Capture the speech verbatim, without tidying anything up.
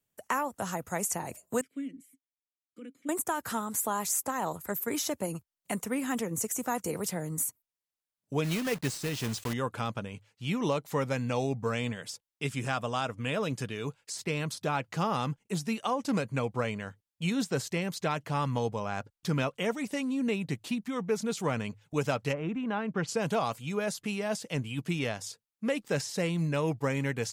without the high price tag with Quince. Go to quince.com slash style for free shipping and three sixty-five day returns. When you make decisions for your company, you look for the no-brainers. If you have a lot of mailing to do, Stamps dot com is the ultimate no-brainer. Use the Stamps dot com mobile app to mail everything you need to keep your business running with up to eighty-nine percent off U S P S and U P S. Make the same no-brainer decision